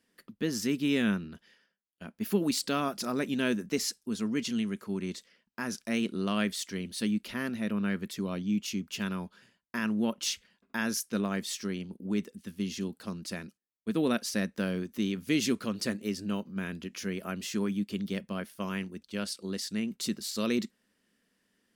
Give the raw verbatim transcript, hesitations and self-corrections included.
Bazzigian. Uh, before we start, I'll let you know that this was originally recorded as a live stream, so you can head on over to our YouTube channel and watch as the live stream with the visual content. With all that said, though, the visual content is not mandatory. I'm sure you can get by fine with just listening to the solid